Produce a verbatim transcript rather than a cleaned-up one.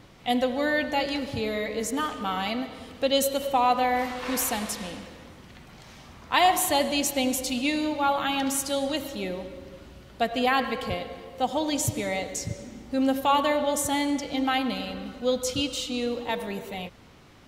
And the word that you hear is not mine, but is the Father who sent me. I have said these things to you while I am still with you, but the Advocate, the Holy Spirit, whom the Father will send in my name, will teach you everything